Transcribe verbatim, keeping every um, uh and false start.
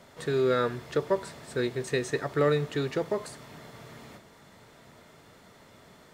to um, Dropbox. So you can say, say uploading to Dropbox.